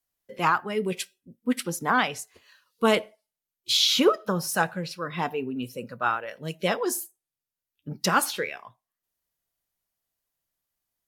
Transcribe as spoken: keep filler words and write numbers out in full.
that way, which which was nice. But shoot, those suckers were heavy when you think about it. Like that was industrial.